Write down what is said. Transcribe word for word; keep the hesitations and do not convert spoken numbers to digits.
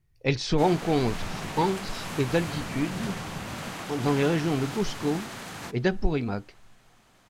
Elle se rencontre entre et d'altitude dans les régions de Cusco et d'Apurímac.